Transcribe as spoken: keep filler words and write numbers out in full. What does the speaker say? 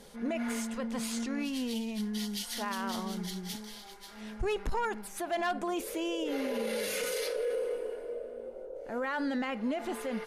mixed with the stream sound. Reports of an ugly scene around the magnificent